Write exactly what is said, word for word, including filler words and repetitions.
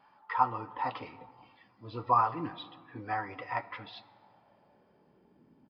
Carlo Patti was a violinist who married actress